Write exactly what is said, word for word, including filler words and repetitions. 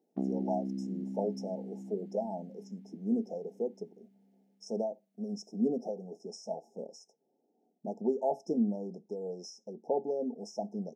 your life to falter or fall down if you communicate effectively. So that means communicating with yourself first. Like, we often know that there is a problem or something that